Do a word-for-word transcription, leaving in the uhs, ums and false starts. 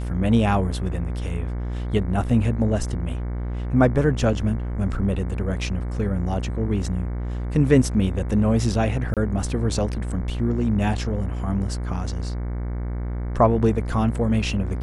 for many hours within the cave, yet nothing had molested me, and my better judgment, when permitted the direction of clear and logical reasoning, convinced me that the noises I had heard must have resulted from purely natural and harmless causes. Probably the conformation of the